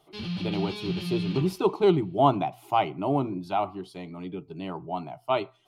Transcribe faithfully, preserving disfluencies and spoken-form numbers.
then it went to a decision. But he still clearly won that fight. No one's out here saying Nonito Donaire won that fight.